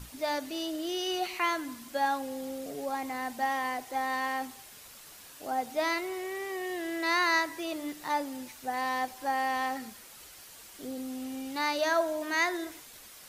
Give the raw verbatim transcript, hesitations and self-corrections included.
به حبا ونباتا وجنات ألفافا إن يوم